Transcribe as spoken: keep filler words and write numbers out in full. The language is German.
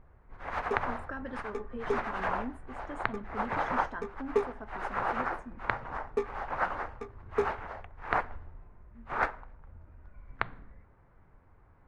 Aufgabe des Europäischen Parlaments ist es, einen politischen Standpunkt zur Verfassung zu beziehen.